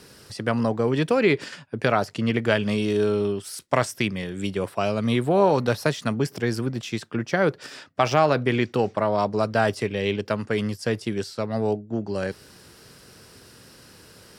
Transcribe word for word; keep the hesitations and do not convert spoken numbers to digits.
у себя много аудитории пиратский, нелегальный, с простыми видеофайлами, его достаточно быстро из выдачи исключают. По жалобе ли то правообладателя или там по инициативе самого Гугла.